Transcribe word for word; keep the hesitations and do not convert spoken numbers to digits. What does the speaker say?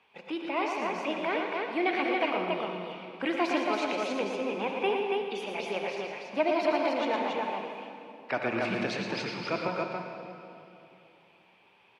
Cortitas, manteca y una jarrita con miel. Cruzas el bosque sin entenerte y se las llevas. Ya verás cuánto nos lo agradece. Caperucita se puso su capa